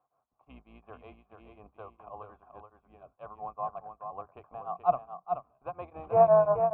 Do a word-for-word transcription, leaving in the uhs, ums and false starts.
T Vs are H D, and so colors, colors, you know, everyone's on like a color kick now. I don't know. I don't know. Does that make it any sense? Yeah, yeah.